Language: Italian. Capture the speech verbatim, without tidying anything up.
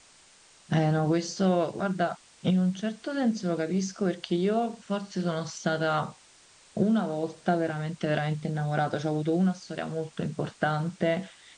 Eh no, questo, guarda, in un certo senso lo capisco perché io forse sono stata una volta veramente, veramente innamorata, cioè ho avuto una storia molto importante